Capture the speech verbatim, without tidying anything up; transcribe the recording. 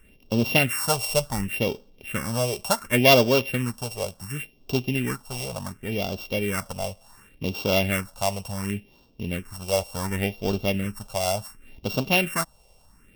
And it sounds so simple and so, so well, it took a lot of work. Some people are like, did this take any work for you? And I'm like, yeah, yeah, I study up and I make sure I have commentary, you know, because we got to film the whole forty-five minutes of class. But sometimes, like,